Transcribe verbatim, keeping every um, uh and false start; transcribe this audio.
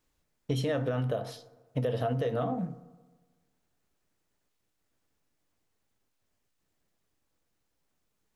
Piscina de plantas. Interesante, ¿no?